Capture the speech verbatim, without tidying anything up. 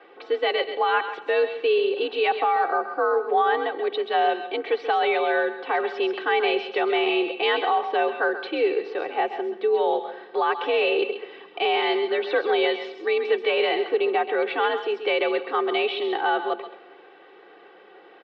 is that it blocks both the E G F R or H E R one, which is an intracellular tyrosine kinase domain, and also H E R two, so it has some dual blockade. And there certainly is reams of data, including Doctor O'Shaughnessy's data, with combination of